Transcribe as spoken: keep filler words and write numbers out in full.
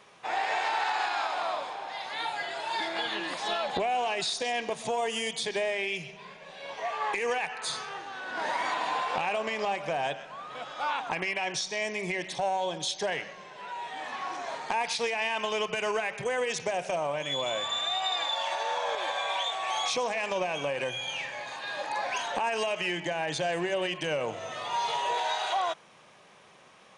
Well, I stand before you today erect. I don't mean like that. I mean, I'm standing here tall and straight. Actually, I am a little bit erect. Where is Betho, anyway? She'll handle that later. I love you guys, I really do.